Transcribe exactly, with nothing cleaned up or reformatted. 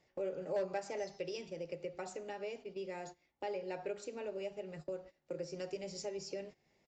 O, o en base a la experiencia, de que te pase una vez y digas, vale, la próxima lo voy a hacer mejor, porque si no tienes esa visión,